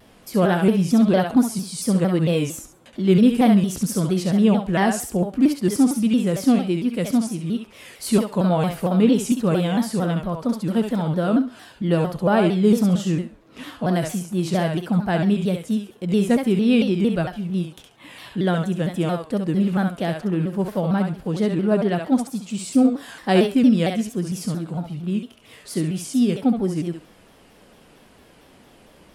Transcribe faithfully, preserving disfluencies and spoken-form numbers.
sur la révision de la Constitution gabonaise. Les mécanismes sont déjà mis en place pour plus de sensibilisation et d'éducation civique sur comment informer les citoyens sur l'importance du référendum, leurs droits et les enjeux. On assiste déjà à des campagnes médiatiques, des ateliers et des débats publics. Lundi vingt et un octobre deux mille vingt-quatre, le nouveau format du projet de loi de la Constitution a été mis à disposition du grand public. Celui-ci est composé de